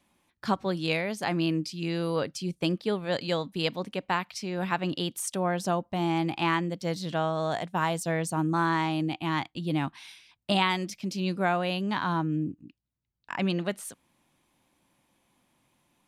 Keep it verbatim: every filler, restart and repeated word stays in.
couple years? I mean, do you do you think you'll re- you'll be able to get back to having eight stores open and the digital advisors online, and you know, and continue growing? Um, I mean, what's